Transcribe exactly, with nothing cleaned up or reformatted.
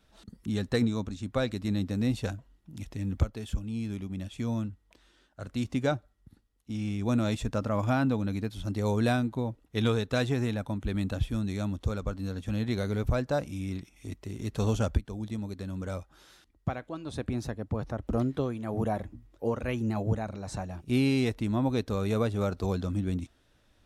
y el técnico principal que tiene la intendencia este, en la parte de sonido, iluminación artística. Y bueno, ahí se está trabajando con el arquitecto Santiago Blanco en los detalles de la complementación, digamos, toda la parte de instalación eléctrica que le falta y este, estos dos aspectos últimos que te nombraba. ¿Para cuándo se piensa que puede estar pronto inaugurar o reinaugurar la sala? Y estimamos que todavía va a llevar todo el dos mil veinte.